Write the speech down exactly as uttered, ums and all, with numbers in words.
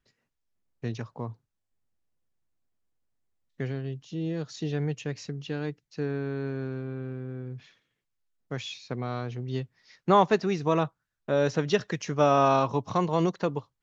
J'allais dire quoi? Ce que j'allais dire, si jamais tu acceptes direct, euh, wesh, ça m'a, j'ai oublié. Non, en fait, oui, voilà. Euh, ça veut dire que tu vas reprendre en octobre.